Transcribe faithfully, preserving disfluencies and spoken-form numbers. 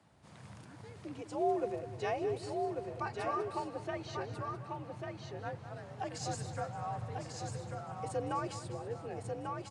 I think it's all of it, James. All of it. Back James. to our conversation. Back to our conversation. It's, just, it's a nice one, isn't it? It's a nice